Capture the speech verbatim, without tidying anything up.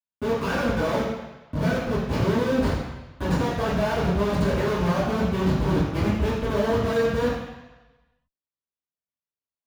So I don't know, medical tools and stuff like that as opposed to Aaron Rodgers being put a guinea pig for the whole entire thing.